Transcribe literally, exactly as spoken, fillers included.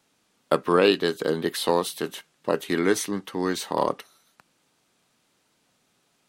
Abraded and exhausted, but he listened to his heart.